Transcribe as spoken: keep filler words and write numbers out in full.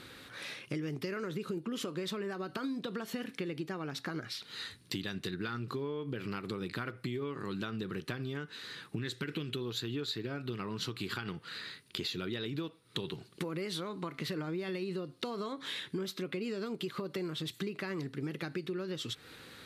El ventero nos dijo incluso que eso le daba tanto placer que le quitaba las canas. Tirante el Blanco, Bernardo de Carpio, Roldán de Bretaña... Un experto en todos ellos era don Alonso Quijano, que se lo había leído todo. Por eso, porque se lo había leído todo, nuestro querido Don Quijote nos explica en el primer capítulo de sus...